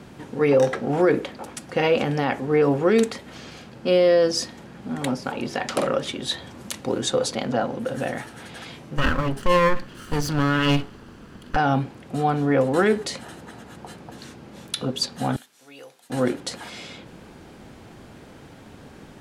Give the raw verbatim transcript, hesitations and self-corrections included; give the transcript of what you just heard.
real root. Okay, and that real root is, well, let's not use that color, let's use blue so it stands out a little bit better. That right there is my um, one real root. Oops, one real root.